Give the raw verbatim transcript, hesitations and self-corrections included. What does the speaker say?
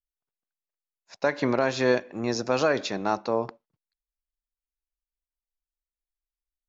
W takim razie nie zważajcie na to.